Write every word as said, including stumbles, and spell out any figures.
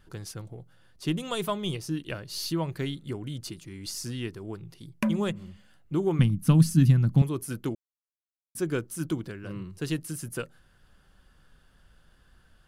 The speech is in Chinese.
跟生活。其实另外一方面也是呃希望可以有力解决于失业的问题，因为如果每周四天的工作制度，这个制度的人、嗯、这些支持者